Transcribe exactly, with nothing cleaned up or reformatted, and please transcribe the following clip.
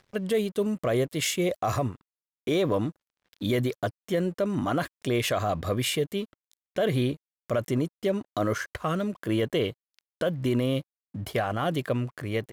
अर्जयितुं प्रयतिष्ये अहम् एवं यदि अत्यन्तं मनःक्लेशः भविष्यति तर्हि प्रतिनित्यम् अनुष्ठानं क्रियते तद्दिने ध्यानादिकं क्रियते